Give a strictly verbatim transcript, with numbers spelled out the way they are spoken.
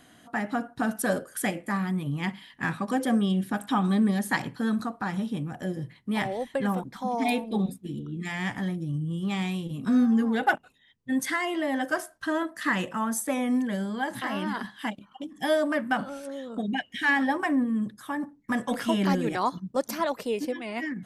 ไปพอพอเสิร์ฟใส่จานอย่างเงี้ยอ่าเขาก็จะมีฟักทองเนื้อเนื้อใส่เพิ่มเข้าไปให้เห็นว่าเออเนี่ยโอ้เป็นเราฟักทอไม่ให้งปรุงสีนะอะไรอย่างนี้ไงอือ่มดูแล้วาแบบมันใช่เลยแล้วก็เพิ่มไข่ออเซนหรือว่าไข่อ่าไข่เออมันแบเอบโหอแบบทานแล้วมันค่อนมันโอเคมันเข้ากันเลยอ่ะ อยู่เนาะรสชาติโอเคใช่ไหม